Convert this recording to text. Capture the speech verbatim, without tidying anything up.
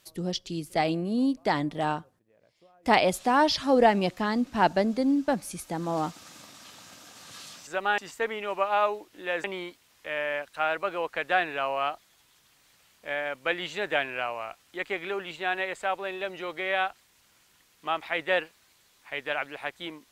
و هەشتی زاینی دانرا. تا ئێستاش هەورامیەکان پابەندن بەم سیستەمەوە. زەمان سیستەمی نۆ بە ئاو لە زەنی قاربەگەوە کە دانراوە بە لیژنە دانراوە. یەکێک لەو لیژنانە ئێستا بڵێن لەم جۆگەیە مام حەیدەر حەیدەر عەبدولحەکیم